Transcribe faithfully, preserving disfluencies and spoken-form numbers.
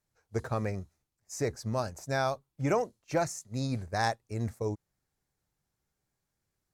the coming six months. Now, you don't just need that info.